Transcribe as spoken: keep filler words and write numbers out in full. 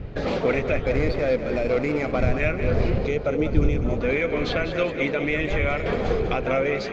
con esta experiencia de la aerolínea Paraner, que permite unir Montevideo con Salto y también llegar a través